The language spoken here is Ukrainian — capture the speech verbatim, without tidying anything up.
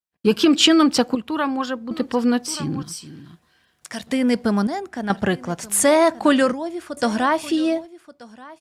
Яким чином ця культура може бути повноцінна? Картини Пимоненка, наприклад, це кольорові фотографії